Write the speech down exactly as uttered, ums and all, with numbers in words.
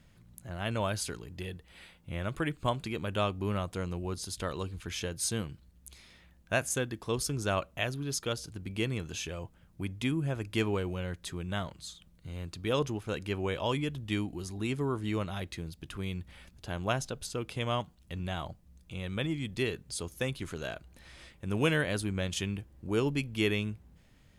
And I know I certainly did. And I'm pretty pumped to get my dog Boone out there in the woods to start looking for sheds soon. That said, to close things out, as we discussed at the beginning of the show, we do have a giveaway winner to announce. And to be eligible for that giveaway, all you had to do was leave a review on iTunes between the time last episode came out and now. And many of you did, so thank you for that. And the winner, as we mentioned, will be getting